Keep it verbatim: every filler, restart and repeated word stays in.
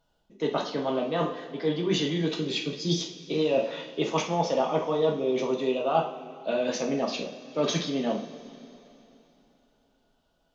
C'était particulièrement de la merde et quand il dit: «Oui, j'ai lu le truc de Supoptique et heu et franchement, ça a l'air incroyable, heu, j'aurais dû aller là-bas», heu, ça m'énerve, tu vois? Tu vois, un truc qui m'énerve.